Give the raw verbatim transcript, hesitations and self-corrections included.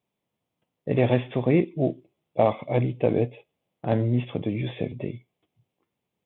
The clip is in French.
Elle est restaurée au par Ali Thabet, un ministre de Youssef Dey.